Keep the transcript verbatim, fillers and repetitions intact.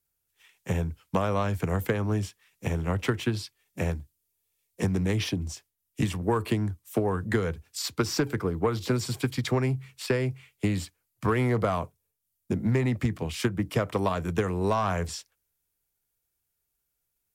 and my life and our families and in our churches and in the nations. He's working for good. Specifically, what does Genesis fifty twenty say? He's bringing about that many people should be kept alive, that their lives